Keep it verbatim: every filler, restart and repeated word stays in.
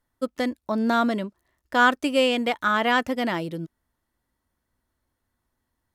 ചന്ദ്രഗുപ്തൻ ഒന്നാമനും കാർത്തികേയന്റെ ആരാധകനായിരുന്നു.